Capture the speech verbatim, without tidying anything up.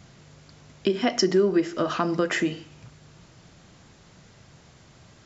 It had to do with a humble tree.